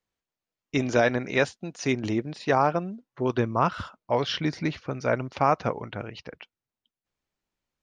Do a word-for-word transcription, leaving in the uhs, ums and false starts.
In seinen ersten zehn Lebensjahren wurde Mach ausschließlich von seinem Vater unterrichtet.